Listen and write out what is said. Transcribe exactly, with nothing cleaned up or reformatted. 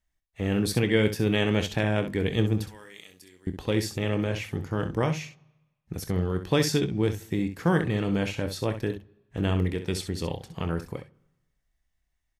And I'm just going to go to the NanoMesh tab, go to Inventory, and do Replace NanoMesh from Current Brush. And that's going to replace it with the current NanoMesh I've selected, and now I'm going to get this result on Earthquake.